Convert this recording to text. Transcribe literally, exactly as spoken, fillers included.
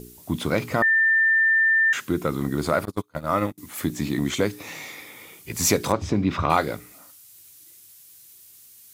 gut zurechtkam, spürt da so eine gewisse Eifersucht, keine Ahnung, fühlt sich irgendwie schlecht. Jetzt ist ja trotzdem die Frage,